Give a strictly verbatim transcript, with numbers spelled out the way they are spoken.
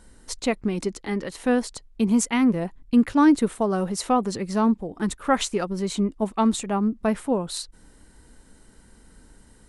checkmated and at first, in his anger, inclined to follow his father's example and crush the opposition of Amsterdam by force.